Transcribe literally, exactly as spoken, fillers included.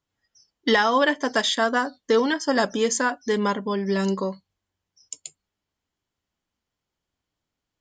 La obra está tallada de una sola pieza de mármol blanco.